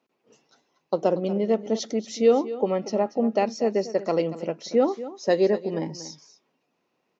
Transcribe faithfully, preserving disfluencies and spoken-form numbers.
El termini de prescripció començarà a comptar-se des que la infracció s'haguera comès.